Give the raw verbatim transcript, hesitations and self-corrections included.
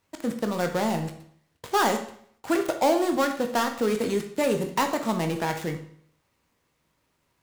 and similar brands. Plus, Quince only works with factories that use safe and ethical manufacturing